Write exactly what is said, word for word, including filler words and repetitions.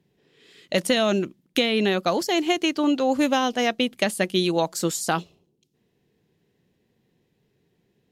Et se on keino, joka usein heti tuntuu hyvältä ja pitkässäkin juoksussa.